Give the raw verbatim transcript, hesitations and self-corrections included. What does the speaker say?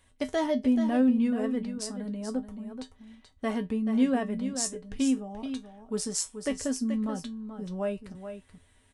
If there had been there no, had been new, no evidence new evidence on any other point, point, there had been there new had been evidence, evidence that Pivot was as thick as mud with Wakem.